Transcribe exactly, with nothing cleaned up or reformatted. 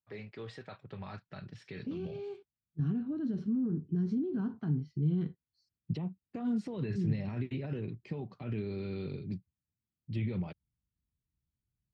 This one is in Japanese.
勉強してたこともあったんですけれども。ええ、なるほど、じゃ、そもう馴染みがあったんですね。若干そうでうん。すね、ありある教科ある授業もあ